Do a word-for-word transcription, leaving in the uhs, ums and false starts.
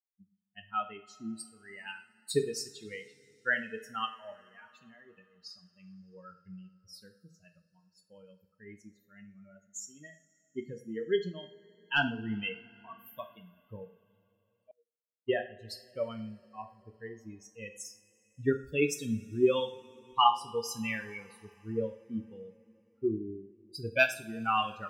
and how they choose to react to the situation. Granted, it's not all reactionary. There is something more beneath the surface. I don't want to spoil the crazies for anyone who hasn't seen it, because the original and the remake are fucking gold. Yeah, just going off of the crazies, it's you're placed in real possible scenarios with real people who, to the best of your knowledge, are